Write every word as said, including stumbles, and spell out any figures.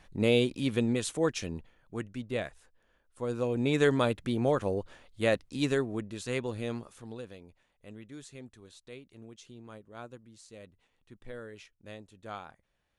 nay, even misfortune, would be death. For though neither might be mortal, yet either would disable him from living, and reduce him to a state in which he might rather be said to perish than to die.